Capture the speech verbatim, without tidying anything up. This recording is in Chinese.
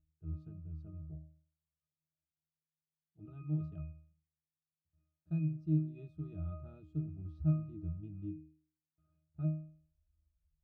得胜的生活。我们来默想，看见约书亚他顺服上帝的命令，他